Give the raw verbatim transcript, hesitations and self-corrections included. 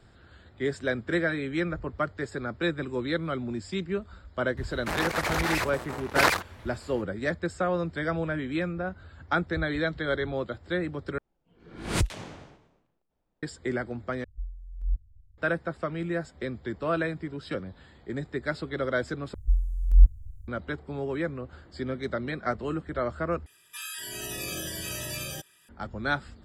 que es la entrega de viviendas por parte de Senapred del gobierno al municipio para que se la entregue a esta familia y pueda ejecutar las obras. Ya este sábado entregamos una vivienda, antes de Navidad entregaremos otras tres y posteriormente es el acompañamiento a estas familias entre todas las instituciones. En este caso quiero agradecernos a Senapred como gobierno, sino que también a todos los que trabajaron, a CONAF,